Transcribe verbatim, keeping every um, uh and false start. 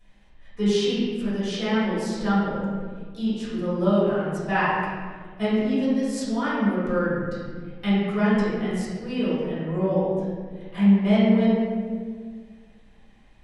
The sheep for the shambles stumbled, each with a load on its back, and even the swine were burdened, and grunted and squealed and rolled, and men went